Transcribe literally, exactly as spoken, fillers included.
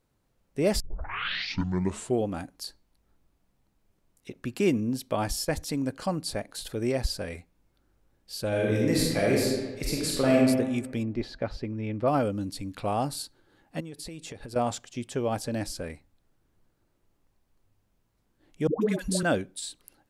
the S similar format. It begins by setting the context for the essay. So in this case, it explains that you've been discussing the environment in class and your teacher has asked you to write an essay. You'll be given notes,